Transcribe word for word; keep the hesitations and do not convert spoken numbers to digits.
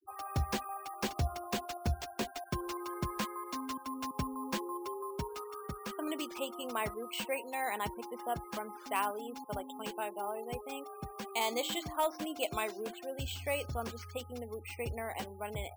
I'm going to be taking my root straightener, and I picked this up from Sally's for like twenty-five dollars, I think. And this just helps me get my roots really straight, so I'm just taking the root straightener and running it